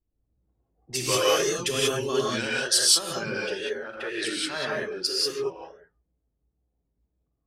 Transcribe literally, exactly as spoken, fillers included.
Dibaya joined one as son manager after his retirement as a footballer.